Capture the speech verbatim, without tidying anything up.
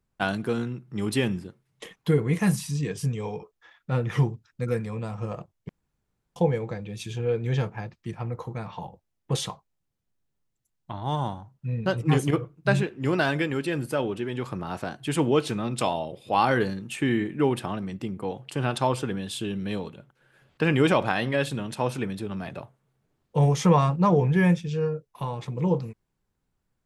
腩跟牛腱子。对，我一开始其实也是牛，呃，卤那个牛腩和后面我感觉其实牛小排比他们的口感好不少。哦，嗯，那你下次，牛牛，但嗯，是牛腩跟牛腱子在我这边就很麻烦，就是我只能找华人去肉场里面订购，正常超市里面是没有的。但是牛小排应该是能超市里面就能买到。哦，是吗？那我们这边其实啊、呃什么肉都